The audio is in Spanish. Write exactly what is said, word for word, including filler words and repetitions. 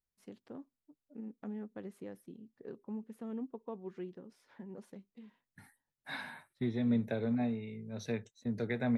¿cierto? Mm, A mí me parecía así, que como que estaban un poco aburridos, no sé. Sí, se inventaron ahí, no sé, siento que también